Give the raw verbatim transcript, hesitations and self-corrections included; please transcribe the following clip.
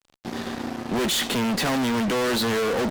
Which, can you tell me when doors are open